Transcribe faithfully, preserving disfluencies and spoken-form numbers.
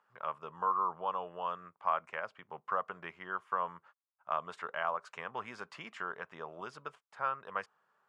of the Murder one oh one podcast. People prepping to hear from uh, Mister Alex Campbell. He's a teacher at the Elizabethton. Am I